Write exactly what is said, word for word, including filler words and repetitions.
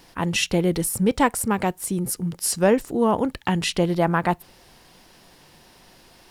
anstelle des Mittagsmagazins um zwölf Uhr und anstelle der Magazine